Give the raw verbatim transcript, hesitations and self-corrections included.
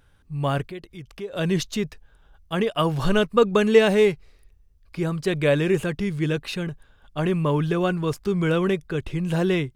Market इतके अनिश्चित आणि आव्हानात्मक बनले आहे की आमच्या गॅलरीसाठी विलक्षण आणि मौल्यवान वस्तू मिळवणे कठीण झालेय.